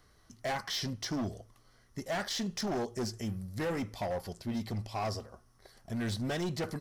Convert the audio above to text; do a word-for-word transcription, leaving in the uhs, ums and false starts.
Action Tool. The Action Tool is a very powerful three D compositor, and there's many different